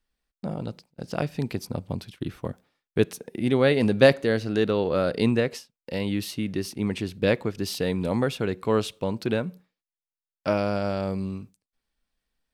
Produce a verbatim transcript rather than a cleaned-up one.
No, that, that's, I think it's not one, two, three, four. But either way, in the back, there's a little uh, index, and you see this images back with the same number, so they correspond to them. Um,